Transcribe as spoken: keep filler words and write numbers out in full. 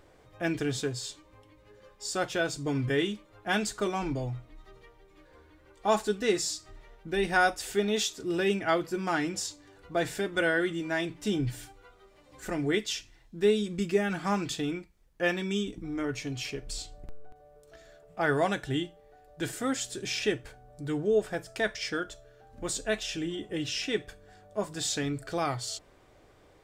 entrances, such as Bombay and Colombo. After this, they had finished laying out the mines by February the nineteenth, from which they began hunting enemy merchant ships. Ironically, the first ship the Wolf had captured was actually a ship of the same class.